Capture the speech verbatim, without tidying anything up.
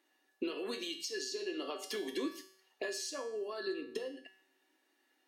neɣ wid yettazzalen ɣef tugdut, ass-a uɣalen ddan